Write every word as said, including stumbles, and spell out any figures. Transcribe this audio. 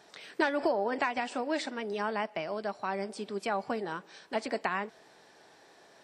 那如果我问大家说，为什么你要来北欧的华人基督教会呢？那这个答案